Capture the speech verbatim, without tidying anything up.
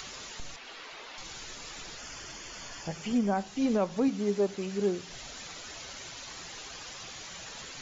Афина, Афина, выйди из этой игры.